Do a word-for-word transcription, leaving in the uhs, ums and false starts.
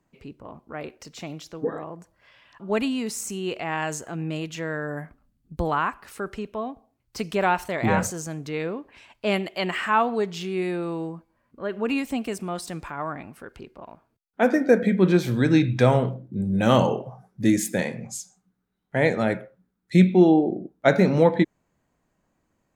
people, right, to change the world. What do you see as a major block for people to get off their yeah. asses and do? And and how would you, like, what do you think is most empowering for people? I think that people just really don't know these things, right? Like people, I think more people